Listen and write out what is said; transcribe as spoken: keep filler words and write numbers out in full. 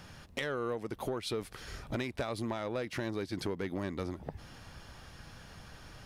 error over the course of an eight thousand mile leg translates into a big win, doesn't it?